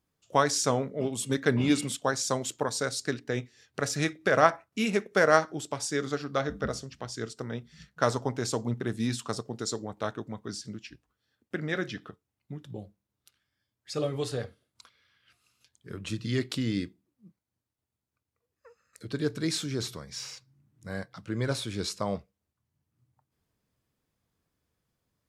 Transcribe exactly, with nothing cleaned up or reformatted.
quais são os mecanismos, quais são os processos que ele tem para se recuperar e recuperar os parceiros, ajudar a recuperação de parceiros também, caso aconteça algum imprevisto, caso aconteça algum ataque, alguma coisa assim do tipo. Primeira dica. Muito bom. Marcelão, e você? Eu diria que eu teria três sugestões, né? A primeira sugestão